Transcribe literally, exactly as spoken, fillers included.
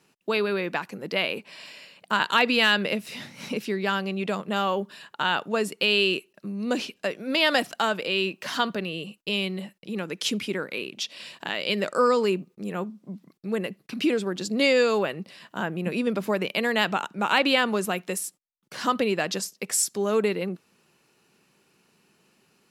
way, way, way back in the day. Uh, I B M, if if you're young and you don't know, uh, was a, a mammoth of a company in, you know, the computer age. Uh, in the early, you know, when the computers were just new and, um, you know, even before the internet, but, but I B M was like this company that just exploded in